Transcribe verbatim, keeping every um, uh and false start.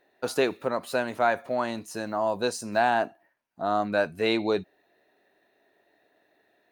State putting up seventy-five points and all this and that, um, that they would